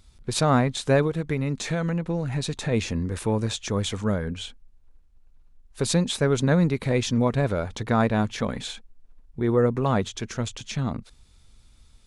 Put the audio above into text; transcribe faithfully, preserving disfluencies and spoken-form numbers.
Besides, there would have been interminable hesitation before this choice of roads. For since there was no indication whatever to guide our choice, we were obliged to trust to chance.